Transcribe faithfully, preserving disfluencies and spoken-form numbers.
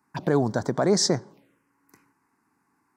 las preguntas, ¿te parece?